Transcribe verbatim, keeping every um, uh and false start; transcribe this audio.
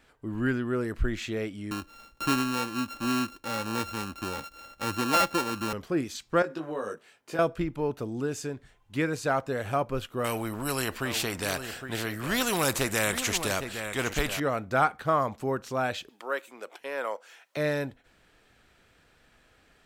We really, really appreciate you tuning in each week and listening to it. And if you like what we're doing, please spread the word. Tell people to listen. Get us out there. Help us grow. We really appreciate that. Really appreciate and if you really that. want to take that extra really step, that go extra to patreon.com forward slash breaking the panel and